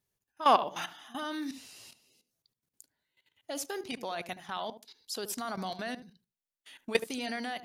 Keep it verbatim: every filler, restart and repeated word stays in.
Oh, um, there's been people I can help, so it's not a moment. With the internet,